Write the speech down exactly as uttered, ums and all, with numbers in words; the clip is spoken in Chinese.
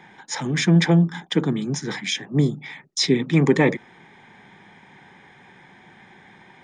曾声称这个名字很神秘，且并不代表